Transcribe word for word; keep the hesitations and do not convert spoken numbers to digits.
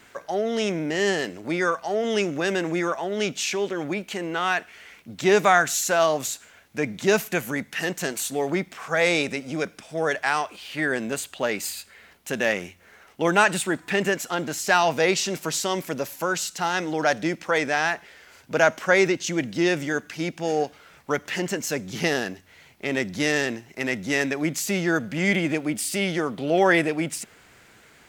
We're only men. We are only women. We are only children. We cannot give ourselves the gift of repentance. Lord, we pray that you would pour it out here in this place today. Lord, not just repentance unto salvation for some for the first time. Lord, I do pray that. But I pray that you would give your people repentance again and again and again, that we'd see your beauty, that we'd see your glory, that we'd see